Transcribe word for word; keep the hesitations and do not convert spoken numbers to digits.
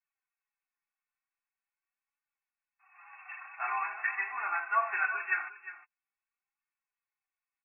Alors respectez-nous là maintenant, c'est la deuxième.